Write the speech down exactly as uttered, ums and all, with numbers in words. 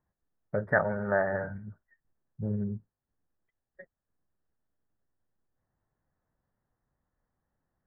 Quan trọng là ừ,